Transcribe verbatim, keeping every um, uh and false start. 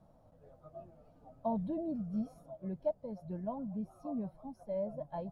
En deux mille dix, le CAPES de langue des signes française a été